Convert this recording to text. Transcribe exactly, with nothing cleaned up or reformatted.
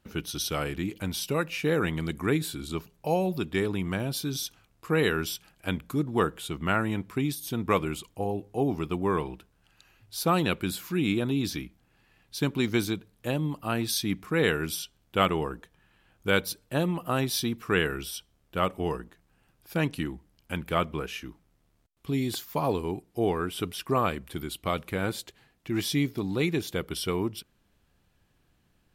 Benefit Society and start sharing in the graces of all the daily masses, prayers, and good works of Marian priests and brothers all over the world. Sign up is free and easy. Simply visit m i c prayers dot org. That's m i c prayers dot org. Thank you, and God bless you. Please follow or subscribe to this podcast to receive the latest episodes